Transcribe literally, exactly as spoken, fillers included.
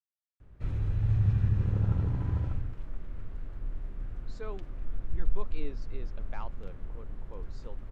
So your book is is about the quote-unquote Silk